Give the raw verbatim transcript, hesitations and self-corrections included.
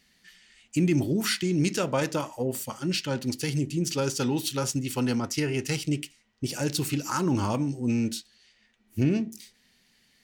in dem Ruf stehen, Mitarbeiter auf Veranstaltungstechnik-Dienstleister loszulassen, die von der Materie Technik nicht allzu viel Ahnung haben und hm,